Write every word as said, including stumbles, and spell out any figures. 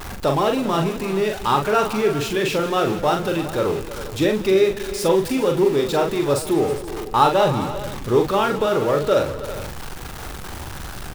તમારી માહિતીને આંકડાકીય વિશ્લેષણમાં રૂપાંતરિત કરો, જેમ કે સૌથી વધુ વેચાતી વસ્તુઓ, આગાહી, રોકાણ પર વળતર.